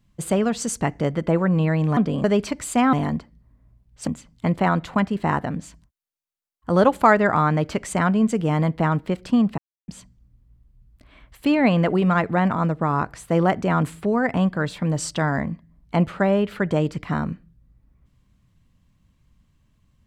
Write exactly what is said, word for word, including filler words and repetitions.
The sailors suspected that they were nearing landing, so they took sound land and found twenty fathoms. A little farther on, they took soundings again and found fifteen fathoms. Fearing that we might run on the rocks, they let down four anchors from the stern and prayed for day to come.